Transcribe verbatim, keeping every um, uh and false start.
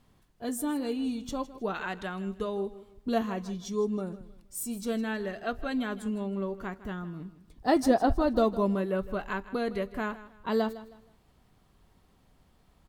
Ezã ɣeyiɣi tsɔ kua aɖaŋudɔwo kple hadzidziwo me si dzena le eƒe nyaduŋɔŋlɔwo katã me. Edze eƒe dɔ gɔme le ƒe akpe ɖeka alafa